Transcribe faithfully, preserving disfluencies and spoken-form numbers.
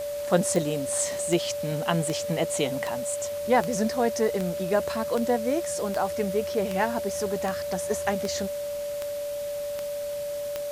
von Celines Sichten, Ansichten erzählen kannst. Ja, wir sind heute im IGA-Park unterwegs und auf dem Weg hierher habe ich so gedacht, das ist eigentlich schon